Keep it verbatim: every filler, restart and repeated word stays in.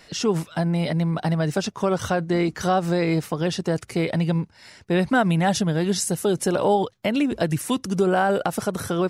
שוב, אני, אני, אני מעדיפה שכל אחד יקרא ויפרש את זה, כי אני גם באמת מאמינה שמרגע שספר יוצא לאור, אין לי עדיפות גדולה על אף אחד אחר